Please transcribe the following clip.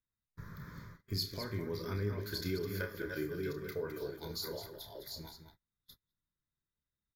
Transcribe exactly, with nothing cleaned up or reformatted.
His party was unable to deal effectively with the rhetorical onslaught.